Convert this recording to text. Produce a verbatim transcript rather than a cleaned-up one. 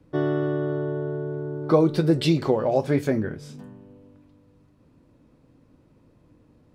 Go to the G chord, all three fingers.